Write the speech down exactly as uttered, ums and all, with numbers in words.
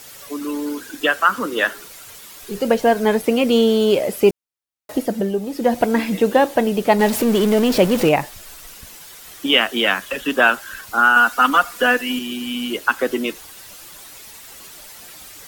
dua puluh tiga tahun ya. Itu bachelor nursingnya di Sydney, sebelumnya sudah pernah juga pendidikan nursing di Indonesia gitu ya? Iya, iya. Saya sudah uh, tamat dari Akademi